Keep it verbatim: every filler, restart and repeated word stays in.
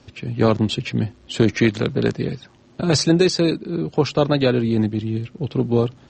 yardımçı kimi söyküydülər, belə deyək. Əslində isə xoşlarına gəlir yeni bir yer, oturublar.